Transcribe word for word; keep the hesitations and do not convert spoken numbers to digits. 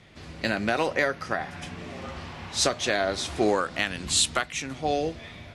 in a metal aircraft, such as for an inspection hole